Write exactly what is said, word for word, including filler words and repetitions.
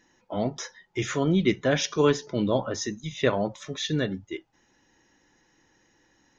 Ant et fournit les tâches correspondant à ces différentes fonctionnalités.